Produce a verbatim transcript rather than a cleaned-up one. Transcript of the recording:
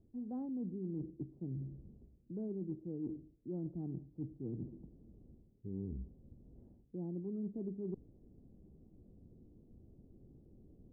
vermediğimiz için böyle bir şey, yöntem seçiyoruz. Hmm. Yani bunun tabii çocuk